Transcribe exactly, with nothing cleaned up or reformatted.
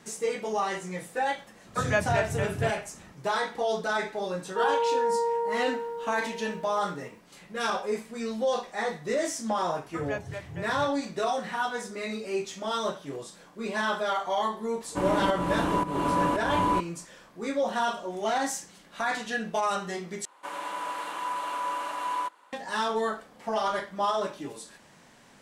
stabilizing effect, two types of effects, dipole-dipole interactions, and hydrogen bonding. Now, if we look at this molecule, now we don't have as many H molecules. We have our R groups or our methyl groups, and that means we will have less hydrogen bonding between our product molecules.